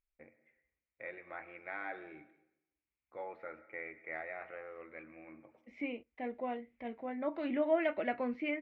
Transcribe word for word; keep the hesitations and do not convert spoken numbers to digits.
el imaginar cosas que, que hay alrededor del mundo. Sí, tal cual, tal cual, ¿no? Y luego la, la conciencia